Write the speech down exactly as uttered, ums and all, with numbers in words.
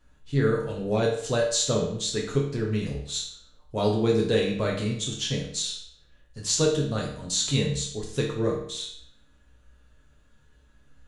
Here, on wide flat stones, they cooked their meals, whiled away the day by games of chance, and slept at night on skins or thick rugs.